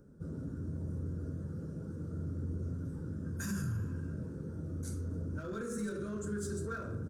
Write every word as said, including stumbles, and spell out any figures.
Now, what is the adulteress as well?